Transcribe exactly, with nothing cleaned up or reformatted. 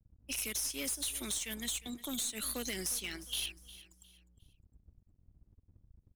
Ejercía esas funciones un consejo de ancianos.